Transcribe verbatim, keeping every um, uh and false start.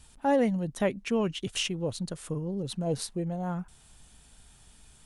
Eileen would take George if she wasn't a fool, as most women are.